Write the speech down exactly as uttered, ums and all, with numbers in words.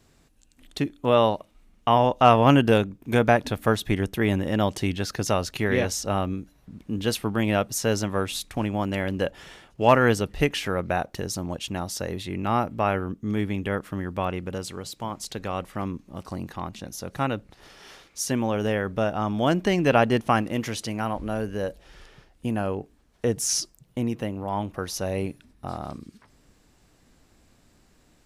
To, well, I'll, I wanted to go back to First Peter three in the N L T just because I was curious. Yeah. Um, just for bringing it up, it says in verse twenty-one there, and that water is a picture of baptism, which now saves you, not by removing dirt from your body, but as a response to God from a clean conscience. So kind of similar there. But um, one thing that I did find interesting, I don't know that, you know, it's anything wrong per se. Um,